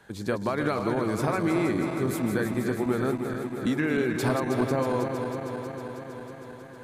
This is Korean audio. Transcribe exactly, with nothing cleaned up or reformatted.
진짜 말이랑 너 사람이 그렇습니다. 이렇게 이제 보면은 일을 잘하고 못하고